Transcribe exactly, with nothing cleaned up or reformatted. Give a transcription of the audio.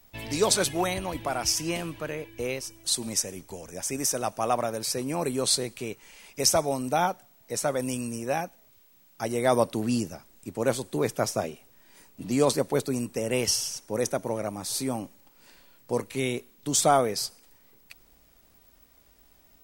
Dios es bueno y para siempre es su misericordia. Así dice la palabra del Señor, y yo sé que esa bondad, esa benignidad ha llegado a tu vida y por eso tú estás ahí. Dios te ha puesto interés por esta programación, porque tú sabes